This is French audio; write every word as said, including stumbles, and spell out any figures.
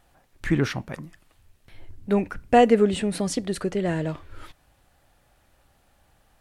puis le champagne. Donc pas d'évolution sensible de ce côté-là alors ?